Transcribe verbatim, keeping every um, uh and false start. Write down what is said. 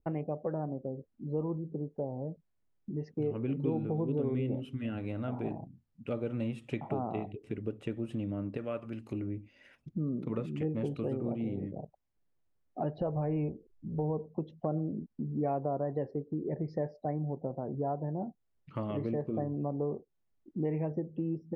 खाने का पढ़ाने का एक जरूरी तरीका है, जिसके हाँ जो बिल्कुल, बहुत वो तो जरूरी मेन है। उसमें आ गया ना बे। हाँ। तो अगर नहीं स्ट्रिक्ट होते हाँ। तो फिर बच्चे कुछ नहीं मानते बात बिल्कुल भी। थोड़ा हम्म, स्ट्रिक्टनेस बिल्कुल तो सही बात, जरूरी वही है। बात। अच्छा भाई, बहुत कुछ फन याद आ रहा है, जैसे कि रिसेस टाइम होता था, याद है ना? हाँ रिसेस बिल्कुल। टाइम मतलब मेरे ख्याल से तीस